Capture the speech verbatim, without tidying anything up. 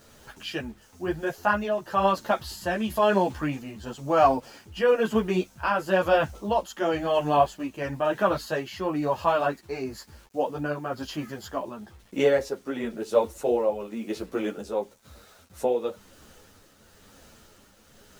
Action with Nathaniel Cars Cup semi-final previews as well. Jonas with me as ever. Lots going on last weekend, but I gotta say, surely your highlight is what the Nomads achieved in Scotland. Yeah, it's a brilliant result for our league. It's a brilliant result for the